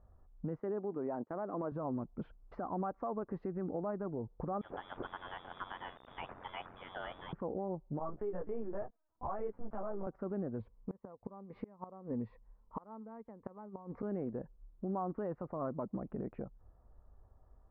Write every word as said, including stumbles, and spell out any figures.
Mesele budur. Yani temel amacı almaktır. İşte amaçsal bakış dediğim olay da bu. Kur'an o mantığıyla değil de ayetin temel maksadı nedir? Mesela Kur'an bir şeye haram demiş. Haram derken temel mantığı neydi? Bu mantığa esas alarak bakmak gerekiyor.